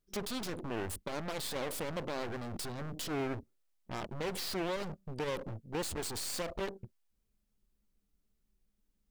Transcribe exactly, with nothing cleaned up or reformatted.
strategic move by myself and the bargaining team to uh, make sure that this was a separate